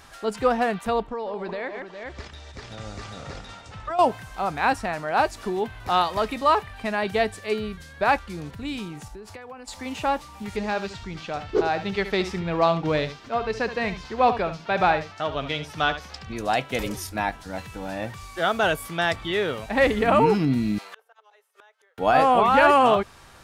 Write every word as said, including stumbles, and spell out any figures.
Let's go ahead and telepearl over there. Over there. Uh-huh. Bro, oh, a mass hammer. That's cool. Uh, Lucky Block, can I get a vacuum, please? Does this guy want a screenshot? You can have a screenshot. Uh, I think you're facing the wrong way. Oh, they said thanks. You're welcome. Bye-bye. Help, I'm getting smacked. You like getting smacked direct away. Sure, I'm about to smack you. Hey, yo. Mm. What? Oh, what? yo.